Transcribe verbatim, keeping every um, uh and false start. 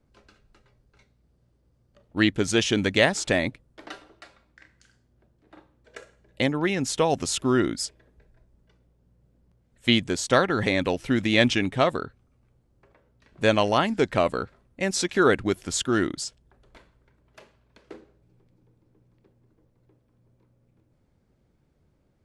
Reposition the gas tank and reinstall the screws. Feed the starter handle through the engine cover. Then align the cover and secure it with the screws.